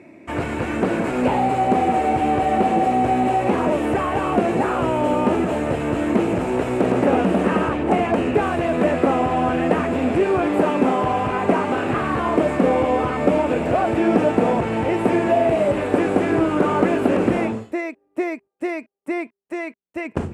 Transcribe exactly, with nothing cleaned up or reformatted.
Tick, tick, tick, tick, tick.